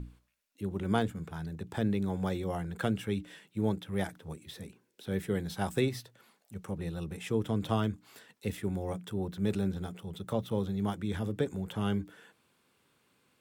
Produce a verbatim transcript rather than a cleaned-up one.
your woodland management plan, and depending on where you are in the country, you want to react to what you see. So if you're in the southeast, you're probably a little bit short on time. If you're more up towards the Midlands and up towards the Cotswolds, and you might be you have a bit more time,